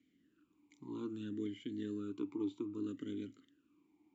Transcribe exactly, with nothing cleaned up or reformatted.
Ладно, я больше делаю, это просто была проверка.